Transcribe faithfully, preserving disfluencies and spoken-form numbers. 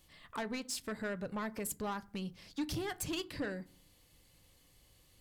I reached for her, but Marcus blocked me. You can't take her.